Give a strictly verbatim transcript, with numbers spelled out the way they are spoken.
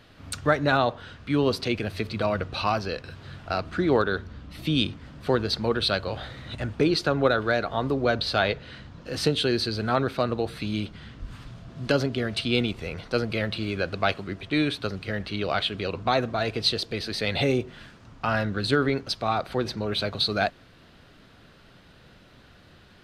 Right now, Buell has taken a fifty dollar deposit uh, pre-order fee for this motorcycle. And based on what I read on the website, essentially this is a non-refundable fee. Doesn't guarantee anything. Doesn't guarantee that the bike will be produced. Doesn't guarantee you'll actually be able to buy the bike. It's just basically saying, hey, I'm reserving a spot for this motorcycle so that